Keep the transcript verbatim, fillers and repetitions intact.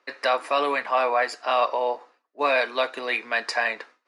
The following highways are or were locally maintained.